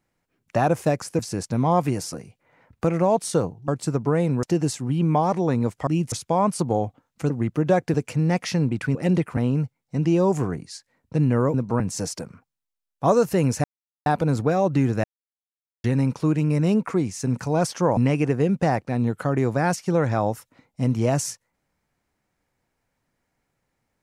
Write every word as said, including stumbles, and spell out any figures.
That affects the system, obviously, but it also parts of the brain to this remodeling of parts responsible for the reproductive, the connection between endocrine and the ovaries, the neuro and the brain system. Other things happen as well due to that, including an increase in cholesterol, negative impact on your cardiovascular health, and yes,